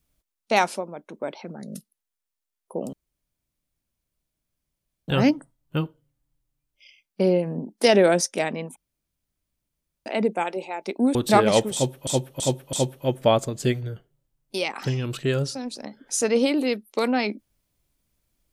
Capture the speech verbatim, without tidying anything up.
Derfor måtte du godt have mange koner. Jo. Ja, ikke? Jo. Øhm, det er det jo også gerne inden for. Er det bare det her, det ud... Til at op, op, op, op, op, opvartre tingene. Ja. Tænker jeg måske også. Så det hele det bunder i